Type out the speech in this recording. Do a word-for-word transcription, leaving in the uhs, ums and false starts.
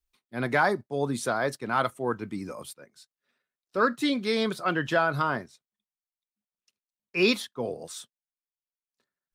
And a guy Boldy size cannot afford to be those things. thirteen games under John Hines. Eight goals.